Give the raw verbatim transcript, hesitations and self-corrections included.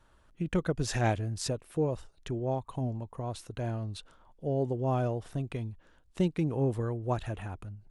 He took up his hat and set forth to walk home across the downs, all the while thinking, thinking over what had happened.